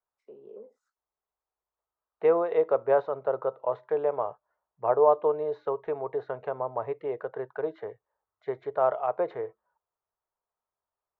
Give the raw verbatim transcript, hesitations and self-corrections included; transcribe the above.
તેઓ એક અભ્યાસ અંતર્ગત ઓસ્ટ્રેલિયામાં ભાડુઆતોની સૌથી મોટી સંખ્યામાં માહિતી એકત્રિત કરી છે, જે ચિતાર આપે છે